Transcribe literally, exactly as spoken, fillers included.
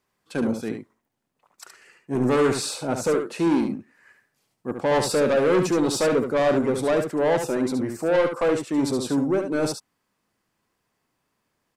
Timothy. In verse uh, thirteen, where Paul said, I urge you in the sight of God who gives life to all things, and before Christ Jesus, who witnessed